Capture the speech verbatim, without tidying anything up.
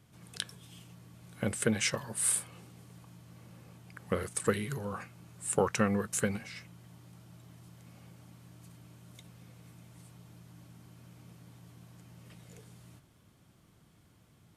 and finish off with a three or four turn whip finish.